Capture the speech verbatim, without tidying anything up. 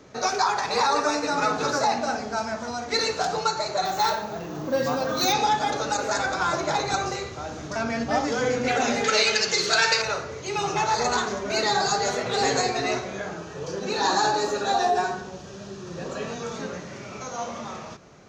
ఏం మాట్లాడుతున్నారు సార్ ఒక అధికారిగా ఉండి? తీసుకురండి మీరు. ఈమె ఉన్నారా లేదా? మీరు ఎలా చేసినా లేదా? ఈమెని మీరు ఎలా చేసినా లేదా?